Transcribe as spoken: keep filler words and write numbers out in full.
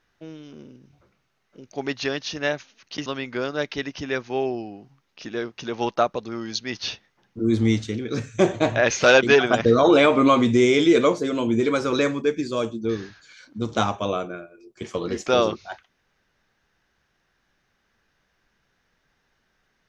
um, um comediante, né? Que, se não me engano, é aquele que levou, que, le, que levou o tapa do Will Smith. Will Smith, ele mesmo. É a história dele, né? Eu não lembro o nome dele, eu não sei o nome dele, mas eu lembro do episódio do, do tapa lá, na, que ele falou desse então,